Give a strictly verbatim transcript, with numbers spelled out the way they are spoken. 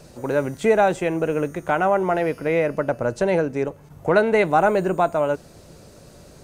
கூடிய விருச்சிகராசி என்பவர்களுக்கு கணவன் மனைவிக்கிடையே ஏற்பட்ட பிரச்சனைகள் தீரும். குழந்தை வரம் எதிர்பார்த்தவர்கள்